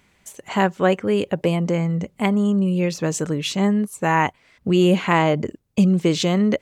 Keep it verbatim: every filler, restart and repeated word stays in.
have likely abandoned any New Year's resolutions that we had envisioned